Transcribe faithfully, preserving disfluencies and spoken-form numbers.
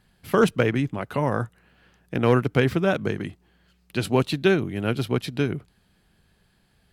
first baby, my car, in order to pay for that baby. Just what you do, you know, just what you do.